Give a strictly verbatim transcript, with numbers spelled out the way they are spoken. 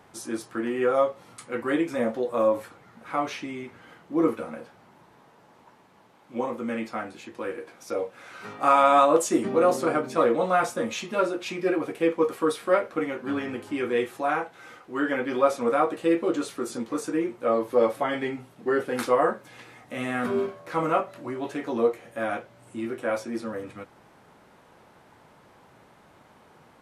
This is pretty uh, a great example of how she would have done it. One of the many times that she played it. So, uh, let's see. What else do I have to tell you? One last thing. She does it. She did it with a capo at the first fret, putting it really in the key of A flat. We're going to do the lesson without the capo, just for the simplicity of uh, finding where things are. And coming up, we will take a look at Eva Cassidy's arrangement.